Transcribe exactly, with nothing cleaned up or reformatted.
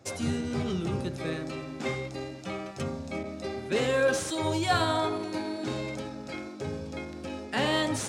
Still look at them, they're so young and